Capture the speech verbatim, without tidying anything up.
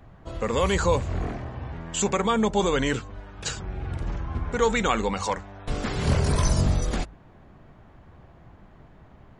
Perdón, hijo. Superman no pudo venir. Pero vino algo mejor.